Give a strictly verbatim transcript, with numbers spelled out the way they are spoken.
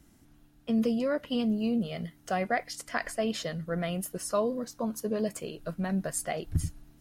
In the European Union, direct taxation remains the sole responsibility of member states.